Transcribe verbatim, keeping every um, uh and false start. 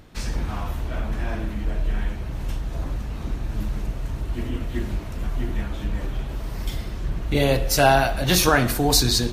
Half, um, how do you view that game? Give you give give down to the edge. Yeah, it uh, just reinforces that